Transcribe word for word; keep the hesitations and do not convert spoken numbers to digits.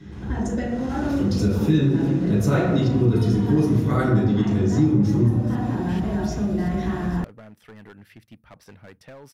Und dieser Film, der zeigt nicht nur, dass diese großen Fragen der Digitalisierung schon